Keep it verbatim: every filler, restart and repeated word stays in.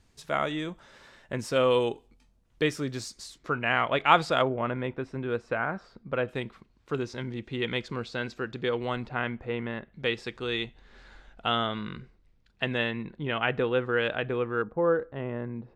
value. And so basically just for now, like obviously I want to make this into a SaaS, but I think for this M V P, it makes more sense for it to be a one-time payment basically. Um, and then, you know, I deliver it, I deliver a report and